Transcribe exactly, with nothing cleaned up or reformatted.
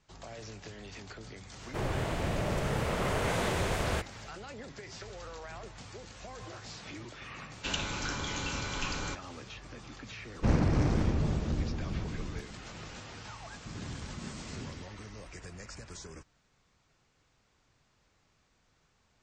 Why isn't there anything cooking? I'm not your bitch to order around. We're partners. You knowledge that you could share with me. It's doubtful you'll live. For a longer look at the next episode of